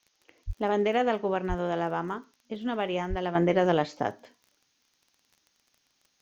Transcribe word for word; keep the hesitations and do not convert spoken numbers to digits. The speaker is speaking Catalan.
La bandera del governador d'Alabama és una variant de la bandera de l'estat.